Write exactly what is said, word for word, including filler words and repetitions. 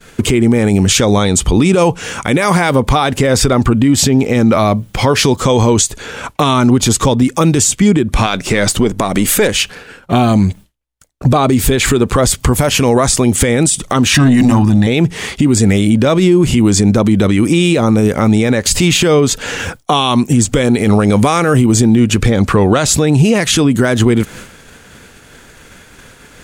Katie Manning and Michelle Lyons-Polito. I now have a podcast that I'm producing and uh, partial co-host on, which is called the Undisputed Podcast with Bobby Fish. Um, Bobby Fish, for the press, professional wrestling fans, I'm sure you know the name. He was in A E W. He was in W W E on the on the N X T shows. Um, he's been in Ring of Honor. He was in New Japan Pro Wrestling. He actually graduated